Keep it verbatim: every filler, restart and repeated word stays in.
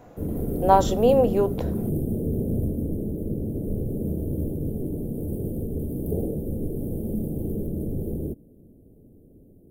Нажми мьют.